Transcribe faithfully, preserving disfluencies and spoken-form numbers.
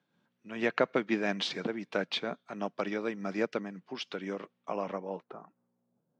No hi ha cap evidència d'habitatge en el període immediatament posterior a la revolta.